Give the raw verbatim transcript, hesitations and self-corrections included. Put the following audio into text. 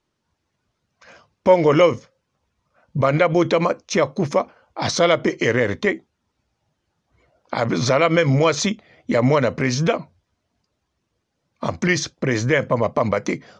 Pongo Love banda botama tia kufa asala pe erreur te azala même mwasi ya mwana président en plus président pamba pamba te